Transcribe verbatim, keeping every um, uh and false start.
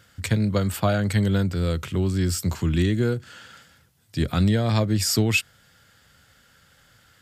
kennen beim Feiern kennengelernt. Der Klosi ist ein Kollege. Die Anja habe ich so